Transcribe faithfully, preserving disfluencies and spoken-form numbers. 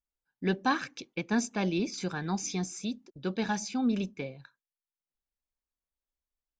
Le parc est installé sur un ancien site d'opérations militaires.